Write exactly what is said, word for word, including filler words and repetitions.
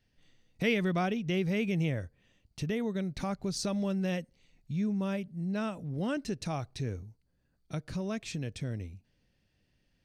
Hey everybody, Dave Hagan here. Today we're going to talk with someone that you might not want to talk to, a collection attorney.